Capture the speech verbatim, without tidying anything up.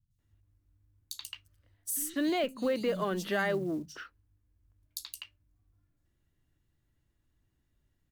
Snake wey dey on dry wood.